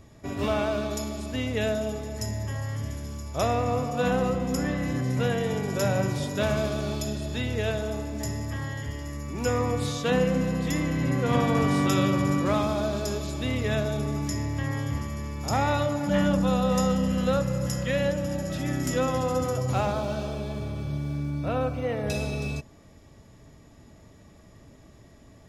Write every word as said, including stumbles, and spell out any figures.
Life's the end of everything that stands the end. No safety or surprise the end. I'll never look into your eyes again.